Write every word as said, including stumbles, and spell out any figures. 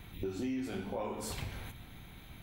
disease in quotes,